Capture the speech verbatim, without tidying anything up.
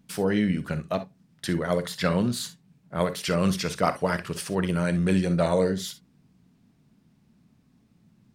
for you. You can up to Alex Jones. Alex Jones just got whacked with forty-nine million dollars